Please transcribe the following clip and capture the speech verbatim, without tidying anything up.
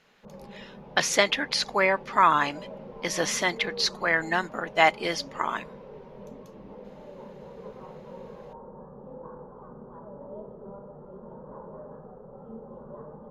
A centered square prime is a centered square number that is prime.